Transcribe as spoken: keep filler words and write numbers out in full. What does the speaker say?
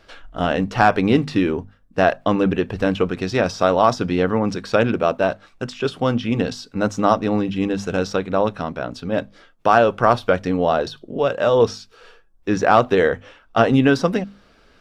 uh, and tapping into that unlimited potential. Because yeah, psilocybe, everyone's excited about that. That's just one genus, and that's not the only genus that has psychedelic compounds. So man, bioprospecting wise, what else is out there? Uh, and you know something,